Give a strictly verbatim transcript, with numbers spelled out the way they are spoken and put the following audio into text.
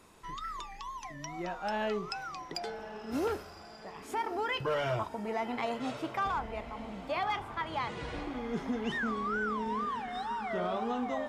Iya, Ay. Hmm, dasar burik. Bruh. Aku bilangin ayahnya Cika loh, biar kamu dijewer sekalian. Jangan dong,